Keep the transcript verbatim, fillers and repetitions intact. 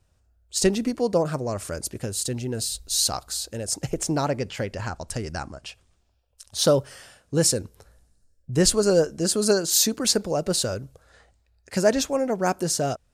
Stingy people don't have a lot of friends because stinginess sucks, and it's it's not a good trait to have, I'll tell you that much. So listen, this was a this was a super simple episode because I just wanted to wrap this up